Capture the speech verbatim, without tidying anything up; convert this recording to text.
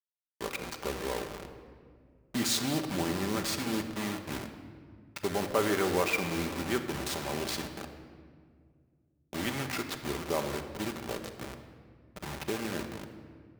очень сказал. И слуг мой не насилует ни единым, чтобы он поверил вашему завету на самого себя. Уильям Шекспир, Гамлет, перед Примечание